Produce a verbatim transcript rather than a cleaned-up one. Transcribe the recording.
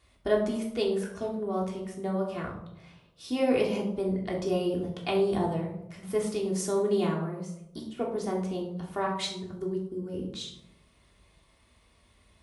But of these things Clerkenwell takes no account. Here it had been a day like any other, consisting of so many hours, each representing a fraction of the weekly wage.